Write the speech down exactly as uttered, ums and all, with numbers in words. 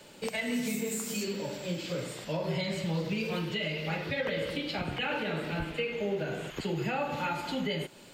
Any given skill of interest. All hands must be on deck by parents, teachers, guardians, and stakeholders to help our students